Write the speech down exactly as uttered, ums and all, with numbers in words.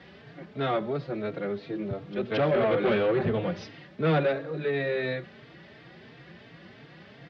No, vos andás traduciendo. Yo, yo hago lo que puedo, ¿viste cómo es? No, la, le...